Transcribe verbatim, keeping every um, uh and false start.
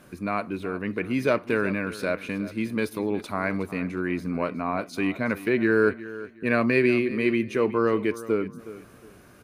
is not deserving, but he's up there in interceptions. He's missed a little time with injuries and whatnot. So you kind of figure, you know, maybe maybe Joe Burrow gets the